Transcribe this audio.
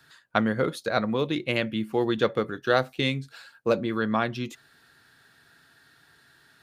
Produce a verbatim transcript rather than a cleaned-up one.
I'm your host, Adam Wilde, and before we jump over to DraftKings, let me remind you to